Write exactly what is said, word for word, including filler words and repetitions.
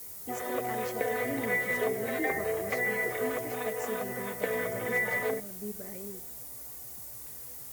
Istri Aisyah ini justru lebih fokus untuk introspeksi diri dan menjadi sosok yang lebih baik.